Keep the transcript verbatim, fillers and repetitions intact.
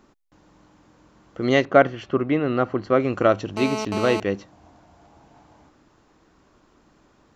поменять картридж турбины на фольксваген крафтер двигатель два и пять